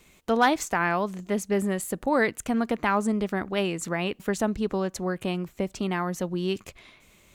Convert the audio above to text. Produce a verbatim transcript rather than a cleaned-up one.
The lifestyle that this business supports can look a thousand different ways, right? For some people, it's working fifteen hours a week